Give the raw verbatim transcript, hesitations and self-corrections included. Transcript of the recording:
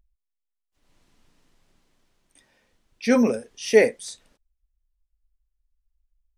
Joomla ships